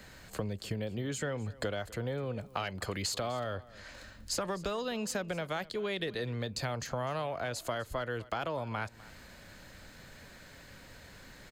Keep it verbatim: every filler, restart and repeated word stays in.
From the Q net Newsroom, good afternoon. I'm Cody Starr. Several buildings have been evacuated in Midtown Toronto as firefighters battle a mass